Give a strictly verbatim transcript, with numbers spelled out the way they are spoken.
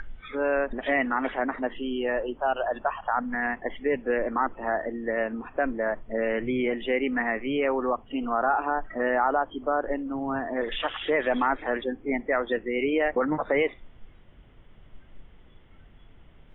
الآن معناتها نحن في إطار البحث عن أسباب معناتها المحتملة للجريمة هذه والواقفين وراءها، على اعتبار أنه الشخص هذا معناتها الجنسية نتاعو جزائرية والمعطيات